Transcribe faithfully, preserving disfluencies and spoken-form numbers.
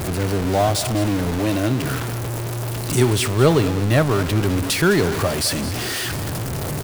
have ever lost money or went under, it was really never due to material pricing.